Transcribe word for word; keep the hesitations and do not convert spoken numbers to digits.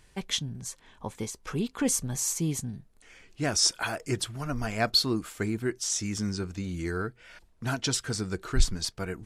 sections of this pre-Christmas season. Yes, uh, it's one of my absolute favorite seasons of the year, not just because of the Christmas, but it